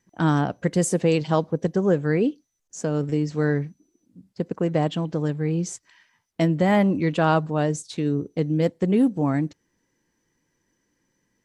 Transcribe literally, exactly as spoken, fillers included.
uh, participate, help with the delivery. So these were typically vaginal deliveries. And then your job was to admit the newborn